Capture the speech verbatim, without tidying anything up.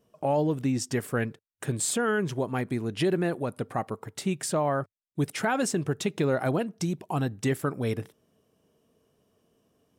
all of these different concerns, what might be legitimate, what the proper critiques are. With Travis in particular, I went deep on a different way to think.